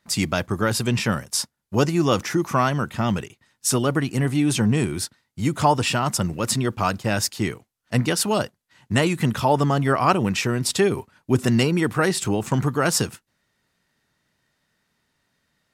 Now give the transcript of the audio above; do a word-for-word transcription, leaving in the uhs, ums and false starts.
To you by Progressive Insurance. Whether you love true crime or comedy, celebrity interviews or news, you call the shots on what's in your podcast queue. And guess what? Now you can call them on your auto insurance too with the Name Your Price tool from Progressive.